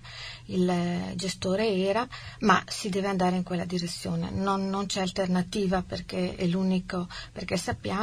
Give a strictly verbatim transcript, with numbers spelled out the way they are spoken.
il gestore era, ma si deve andare in quella direzione, non, non c'è alternativa perché è l'unico, perché sappiamo